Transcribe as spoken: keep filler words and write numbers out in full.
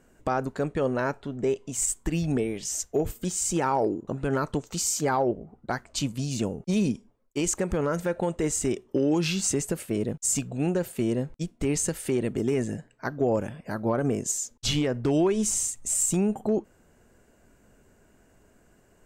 do campeonato de streamers oficial, campeonato oficial da Activision. E esse campeonato vai acontecer hoje, sexta-feira, segunda-feira e terça-feira, beleza? Agora, é agora mesmo. Dia dois, cinco